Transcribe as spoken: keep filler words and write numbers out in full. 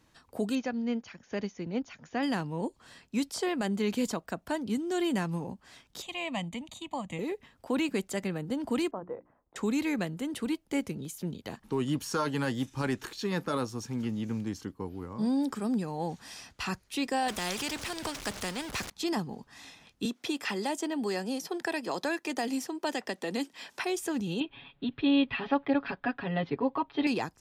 고기 잡는 작살을 쓰는 작살나무, 유출 만들기에 적합한 윷놀이나무, 키를 만든 키버들, 고리괴짝을 만든 고리버들, 조리를 만든 조리대 등이 있습니다. 또 잎사귀나 이파리 특징에 따라서 생긴 이름도 있을 거고요. 음, 그럼요. 박쥐가 날개를 편 것 같다는 박쥐나무, 잎이 갈라지는 모양이 손가락 여덟 개 달린 손바닥 같다는 팔손이, 잎이 다섯 개로 각각 갈라지고 껍질을 약